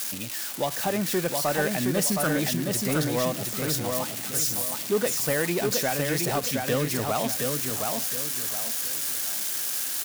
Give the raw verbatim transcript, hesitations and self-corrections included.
while cutting through the clutter and misinformation in today's world of personal finance. You'll get clarity on strategies to help you build your wealth.